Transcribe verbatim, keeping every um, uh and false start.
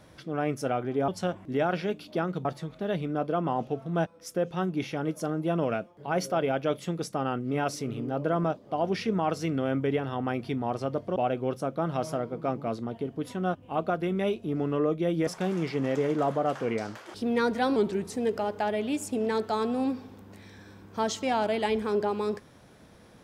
Շնորհային ծրագրերի ոցը լիարժեք կյանք բարձունքները հիմնադրամը ամփոփում է Ստեփան Գիշյանի ծննդյան օրը։ Այս տարի աջակցություն կստանան Միասին հիմնադրամը, Տավուշի մարզի Նոյեմբերյան համայնքի մարզադպրոց, բարեգործական հասարակական կազմակերպությունը, Ակադեմիայի իմունոլոգիայի և եսկային ինժեներիայի լաբորատորիան։ Հիմնադրամ ընտրությունը կատարելիս հիմնականում հաշվի առել այն հանգամանք